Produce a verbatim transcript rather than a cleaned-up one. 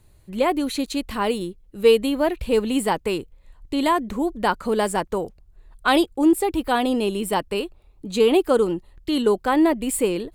आदल्या दिवशीची थाळी वेदीवर ठेवली जाते, तिला धूप दाखवला जातो आणि उंच ठिकाणी नेली जाते जेणेकरून ती लोकांना दिसेल